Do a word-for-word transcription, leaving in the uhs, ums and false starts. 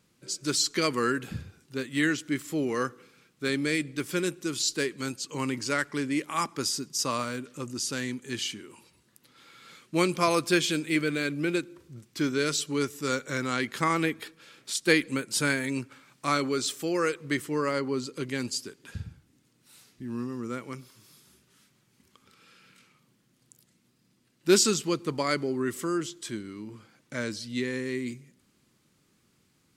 It's discovered that years before, they made definitive statements on exactly the opposite side of the same issue. One politician even admitted to this with uh, an iconic statement saying, "I was for it before I was against it." You remember that one? This is what the Bible refers to as yea